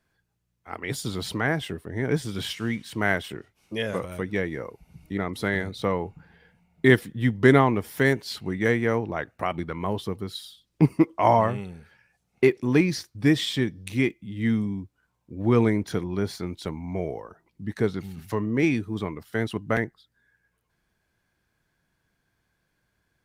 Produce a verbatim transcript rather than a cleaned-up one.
I mean, this is a smasher for him. This is a street smasher yeah, for, for Yayo. You know what I'm saying? Mm-hmm. So if you've been on the fence with Yayo, like probably the most of us are, mm. at least this should get you willing to listen to more. Because if mm. for me, who's on the fence with Banks,